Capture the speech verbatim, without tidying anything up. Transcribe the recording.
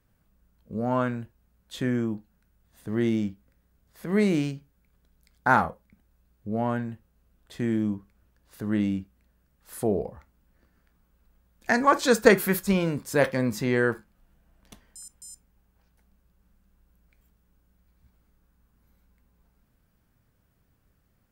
One, two, three, three, out. One, two, three, four. And let's just take fifteen seconds here.